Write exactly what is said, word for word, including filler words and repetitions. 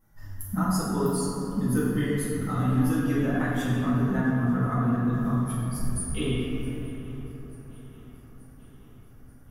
Now suppose user creates uh, user give the action on the that method available options. A.